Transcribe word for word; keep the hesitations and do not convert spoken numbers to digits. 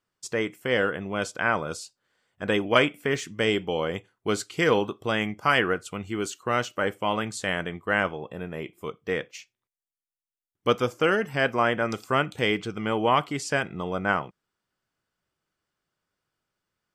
State Fair in West Allis, and a Whitefish Bay boy was killed playing pirates when he was crushed by falling sand and gravel in an eight-foot ditch. But the third headline on the front page of the Milwaukee Sentinel announced,